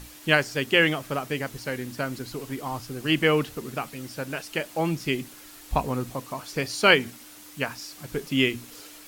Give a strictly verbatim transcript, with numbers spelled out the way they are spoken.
you know, as I say, gearing up for that big episode in terms of sort of the art of the rebuild. But with that being said, let's get on to part one of the podcast here. So, yes, I put to you,